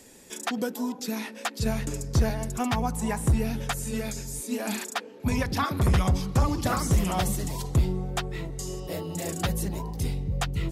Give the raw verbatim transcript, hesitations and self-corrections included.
Ubedu cha cha cha, I'm a what's ya see see see. Me a champion, I'm a champion.